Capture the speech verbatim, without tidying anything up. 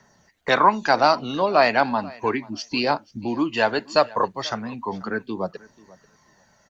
Erronka da nola eraman hori guztia burujabetza proposamen konkretu batera.